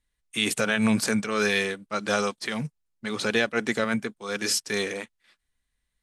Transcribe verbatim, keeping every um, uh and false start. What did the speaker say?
y estar en un centro de, de adopción. Me gustaría prácticamente poder este,